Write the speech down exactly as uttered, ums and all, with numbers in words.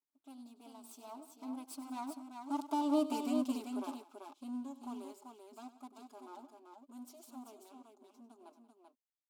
दिनै बेलासियाव अमृतसराव हरताल व दैदेनगिरिफोरा हिन्दु कलेज बा फटिकानाव मोनसे सावरायमेल खुंदोंमोन।